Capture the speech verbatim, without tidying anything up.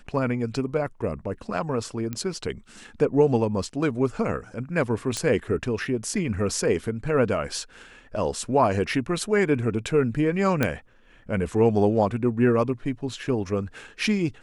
planning into the background by clamorously insisting that Romola must live with her and never forsake her till she had seen her safe in paradise. Else why had she persuaded her to turn Piagnone? And if Romola wanted to rear other people's children, she,